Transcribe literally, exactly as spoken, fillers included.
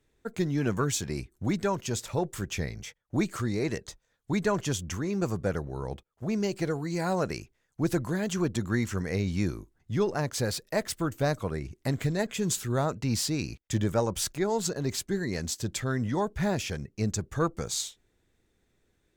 American University, we don't just hope for change, we create it. We don't just dream of a better world, we make it a reality. With a graduate degree from A U, you'll access expert faculty and connections throughout D C to develop skills and experience to turn your passion into purpose.